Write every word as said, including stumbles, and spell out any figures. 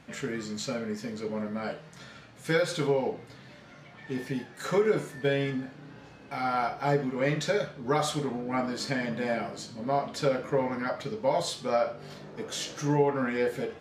Trees and so many things I want to make. First of all, if he could have been uh, able to enter, Russ would have won this hand down. I'm not uh, crawling up to the boss, but extraordinary effort.